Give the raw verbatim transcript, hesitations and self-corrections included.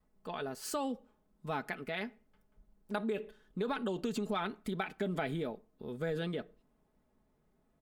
gọi là sâu và cặn kẽ. Đặc biệt nếu bạn đầu tư chứng khoán thì bạn cần phải hiểu về doanh nghiệp.